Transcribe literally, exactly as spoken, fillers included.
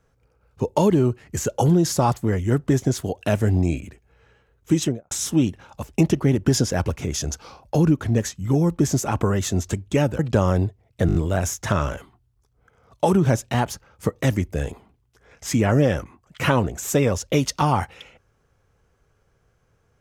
Well, Odoo is the only software your business will ever need. Featuring a suite of integrated business applications, Odoo connects your business operations together, done in less time. Odoo has apps for everything: C R M, accounting, sales, H R,